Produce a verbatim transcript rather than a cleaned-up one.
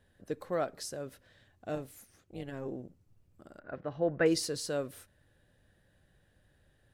the crux of, of you know, of the whole basis of